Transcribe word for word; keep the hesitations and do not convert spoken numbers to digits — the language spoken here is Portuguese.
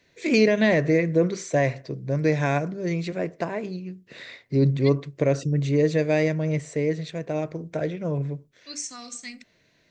Vira, né? De- Dando certo, dando errado, a gente vai estar aí. E o de outro próximo dia já vai amanhecer, a gente vai estar lá pra lutar de novo. O sol sempre.